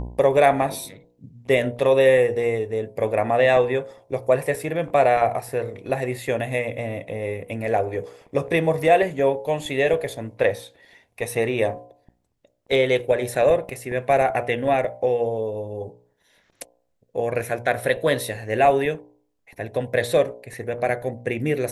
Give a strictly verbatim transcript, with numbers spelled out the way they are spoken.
programas Ok. dentro de- de- del programa de audio, los cuales te sirven para hacer las ediciones eh, eh, eh, en el audio. Los primordiales yo considero que son tres, que sería el ecualizador, que sirve para atenuar o o resaltar frecuencias del audio. Está el compresor, que sirve para comprimir la